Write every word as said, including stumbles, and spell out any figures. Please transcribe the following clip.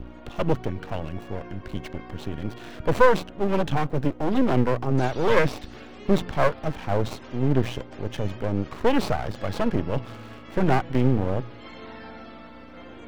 Republican calling for impeachment proceedings. But first, we want to talk with the only member on that list who's part of House leadership, which has been criticized by some people for not being more